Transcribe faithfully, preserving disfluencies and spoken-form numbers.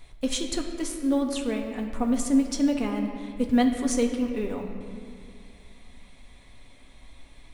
If she took this lord's ring and promised to meet him again, it meant forsaking Udal.